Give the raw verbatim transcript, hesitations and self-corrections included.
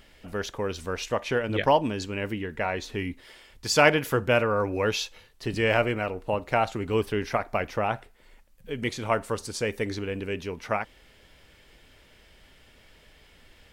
verse chorus verse structure. And the yeah. problem is whenever you're guys who decided for better or worse to do a heavy metal podcast where we go through track by track, it makes it hard for us to say things about individual tracks.